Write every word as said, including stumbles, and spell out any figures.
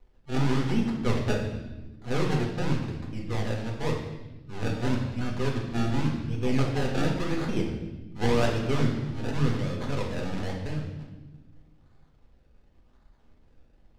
When you read your study, I order the fönstret i Dalhällsfors. Jag kan inte över T V. Det är något att jag skulle se. Våra legender kommer att vara klara med maten.